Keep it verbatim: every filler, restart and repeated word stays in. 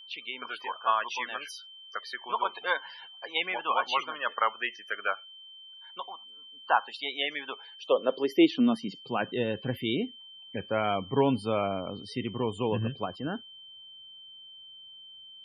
Game Sport. А achievements? Так, секунду. Ну, вот, э, я имею в виду... Можно меня проапдейтить тогда? Ну, да, то есть я, я имею в виду, что на PlayStation у нас есть пла- э, трофеи. Это бронза, серебро, золото, mm-hmm. платина.